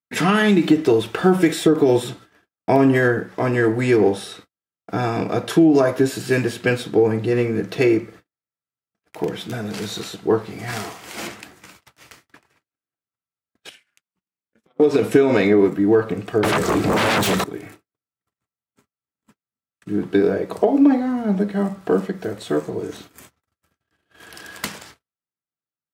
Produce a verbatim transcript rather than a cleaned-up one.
trying to get those perfect circles on your on your wheels, um, a tool like this is indispensable in getting the tape. Of course, none of this is working out. If I wasn't filming, it would be working perfectly. perfectly. You would be like, oh my god, look how perfect that circle is.